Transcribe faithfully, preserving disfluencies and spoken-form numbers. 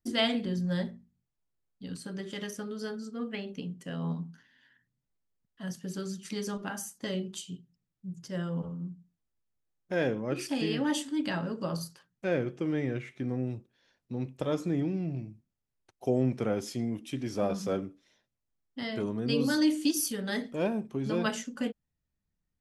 velhos, né? Eu sou da geração dos anos noventa, então as pessoas utilizam bastante. Então, É, eu não acho sei, eu que. acho legal, eu gosto. É, eu também acho que não, não traz nenhum contra, assim, utilizar, Uhum. sabe? É, Pelo nem menos. malefício, né? É, pois Não é. machuca.